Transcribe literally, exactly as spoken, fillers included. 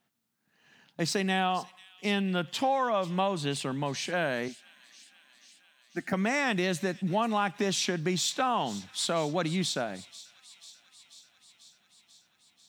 They say, now, in the Torah of Moses or Moshe, the command is that one like this should be stoned. So what do you say?